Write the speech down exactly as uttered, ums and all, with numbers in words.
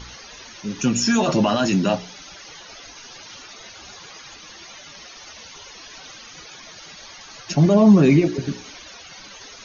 좀 수요가 더 많아진다. 정답 한번 얘기해보세요.